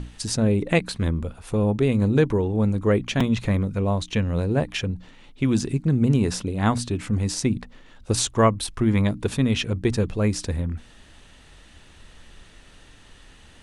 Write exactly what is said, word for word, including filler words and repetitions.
to say ex-member for being a Liberal when the great change came at the last general election, he was ignominiously ousted from his seat, the scrubs proving at the finish a bitter place to him.